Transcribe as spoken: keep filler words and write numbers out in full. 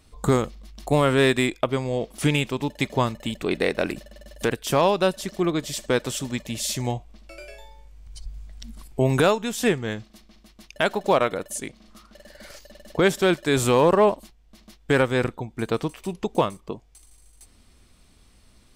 Come vedi abbiamo finito tutti quanti i tuoi dedali, perciò dacci quello che ci spetta subitissimo. Un gaudio seme. Ecco qua ragazzi, questo è il tesoro per aver completato tutto quanto.